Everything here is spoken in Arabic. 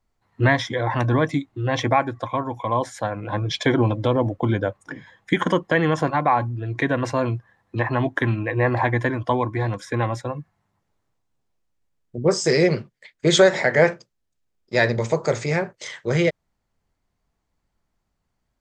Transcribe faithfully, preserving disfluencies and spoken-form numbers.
ماشي، احنا دلوقتي ماشي بعد التخرج خلاص هن- هنشتغل ونتدرب وكل ده. في خطط تاني مثلا ابعد من كده، مثلا ان احنا ممكن نعمل حاجة تاني نطور بيها نفسنا مثلا؟ بص ايه، في شويه حاجات يعني بفكر فيها، وهي